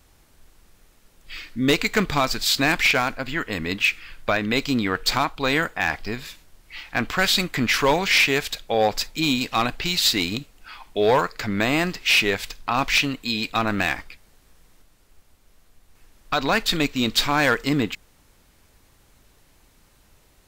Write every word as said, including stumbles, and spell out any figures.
Make a composite snapshot of your image by making your top layer active and pressing control shift alt E on a P C or command shift option E on a Mac. I'd like to make the entire image